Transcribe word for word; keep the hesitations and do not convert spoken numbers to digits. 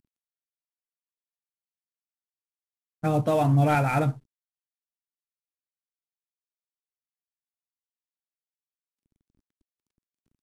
اه طبعا، نار على العلم.